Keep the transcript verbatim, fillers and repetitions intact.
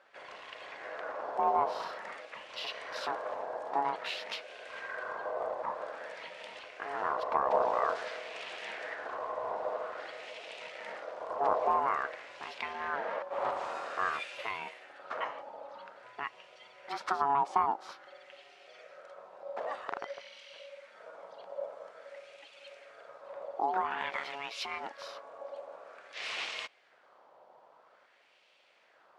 This doesn't make sense. Why doesn't make sense?